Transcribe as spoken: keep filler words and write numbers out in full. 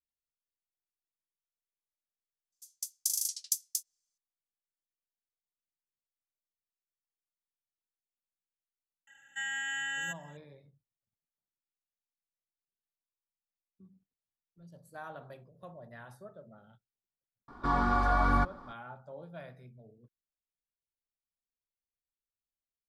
Đúng rồi. Mà thật ra là mình cũng không ở nhà suốt rồi mà, mình đi chơi suốt mà, tối về thì ngủ.